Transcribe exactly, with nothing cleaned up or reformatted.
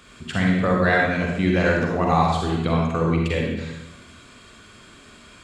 training program, and then a few that are the one-offs where you go in for a weekend.